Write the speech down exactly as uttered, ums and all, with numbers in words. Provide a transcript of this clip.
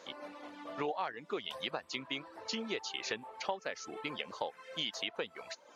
体。若二人各引一万精兵，今夜起身，超在蜀兵营后，一齐奋勇。